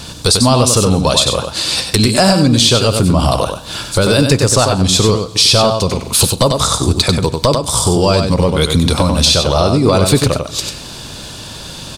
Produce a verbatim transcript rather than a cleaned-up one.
بس ما له صلة مباشرة. اللي أهم من الشغف المهارة. فإذا أنت كصاحب مشروع شاطر في الطبخ وتحب الطبخ، ووايد من ربعك يمدحون هالشغلة هذه. وعلى فكرة